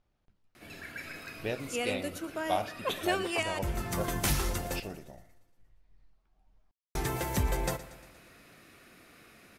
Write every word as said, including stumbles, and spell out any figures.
Werdens Gang bat die Beteiligten daraufhin öffentlich um Entschuldigung.